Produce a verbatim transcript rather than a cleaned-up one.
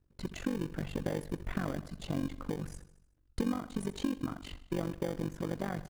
to truly pressure those with power to change course. Do marches achieve much beyond building solidarity